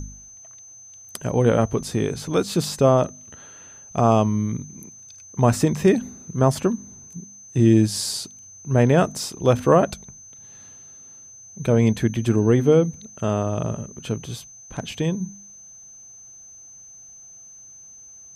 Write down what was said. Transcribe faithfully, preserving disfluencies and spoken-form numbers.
our audio outputs here. So let's just start. Um, my synth here, Maelstrom, is main outs, left, right, going into a digital reverb, uh, which I've just patched in.